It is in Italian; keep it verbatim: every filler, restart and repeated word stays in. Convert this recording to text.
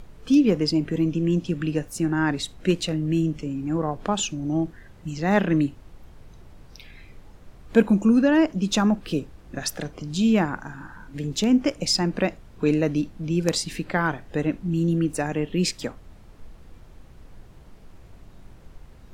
ad esempio rendimenti obbligazionari, specialmente in Europa, sono miserrimi. Per concludere, diciamo che la strategia vincente è sempre quella di diversificare per minimizzare il rischio.